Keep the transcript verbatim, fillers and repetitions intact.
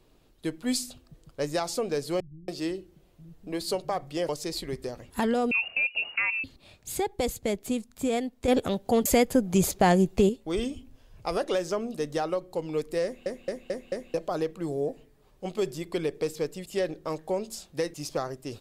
De plus, les actions des O N G ne sont pas bien renforcées sur le terrain. Alors, ces perspectives tiennent-elles en compte cette disparité? Oui, avec l'exemple des dialogues communautaires, par les plus hauts, on peut dire que les perspectives tiennent en compte des disparités.